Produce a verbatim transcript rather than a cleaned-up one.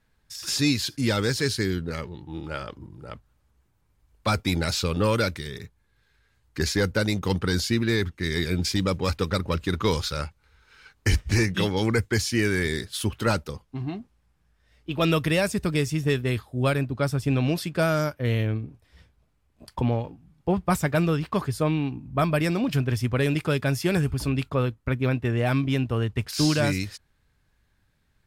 Sí, y a veces una, una, una pátina sonora que, que sea tan incomprensible que encima puedas tocar cualquier cosa. Este, como una especie de sustrato. Uh-huh. Y cuando creás esto que decís de, de jugar en tu casa haciendo música, eh, como vos vas sacando discos que son van variando mucho entre sí. Por ahí un disco de canciones, después un disco de, prácticamente de ambient o de texturas. Sí.